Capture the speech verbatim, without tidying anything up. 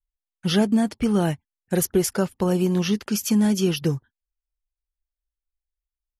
Жадно отпила, расплескав половину жидкости на одежду.